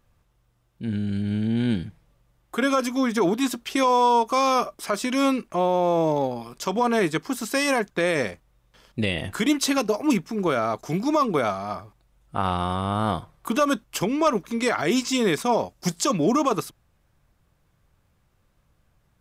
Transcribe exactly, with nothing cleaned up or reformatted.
음. 그래가지고 이제 오디스피어가 사실은 어 저번에 이제 플스 세일할 때 네. 그림체가 너무 이쁜 거야. 궁금한 거야. 아. 그 다음에 정말 웃긴 게 아이지엔에서 구 점 오를 받았어.